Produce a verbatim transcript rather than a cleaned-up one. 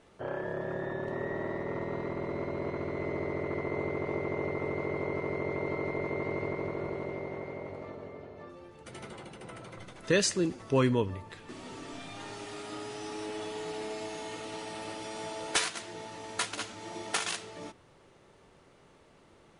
Teslin pojmovnik.